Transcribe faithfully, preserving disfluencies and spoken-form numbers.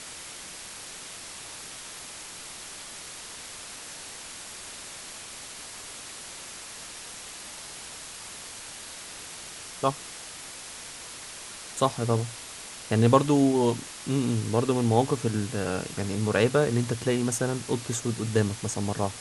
صح. صح طبعا. يعني برضو م- م، برضو من المواقف ال- يعني المرعبة ان انت تلاقي مثلا قط اسود قدامك مثلا مرة واحدة.